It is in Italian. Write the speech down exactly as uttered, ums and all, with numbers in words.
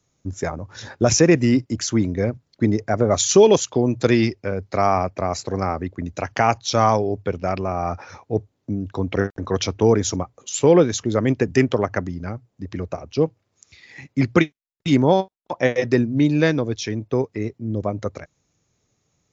anziano. La serie di X-Wing quindi aveva solo scontri eh, tra, tra astronavi, quindi tra caccia o per darla o mh, contro incrociatori, insomma solo ed esclusivamente dentro la cabina di pilotaggio. Il primo è del millenovecentonovantatré.